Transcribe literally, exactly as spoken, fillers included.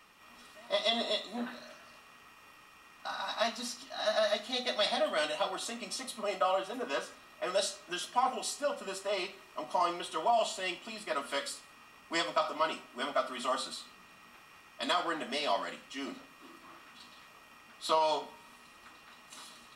And, and, and I, I just, I, I can't get my head around it, how we're sinking six million dollars into this, and this, there's potholes still to this day. I'm calling Mister Walsh saying, please get them fixed. We haven't got the money. We haven't got the resources. And now we're into May already, June. So,